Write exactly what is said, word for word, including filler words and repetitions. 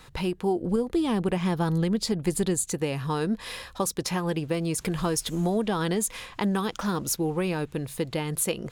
People will be able to have unlimited visitors to their home. Hospitality venues can host more diners and nightclubs will reopen for dancing.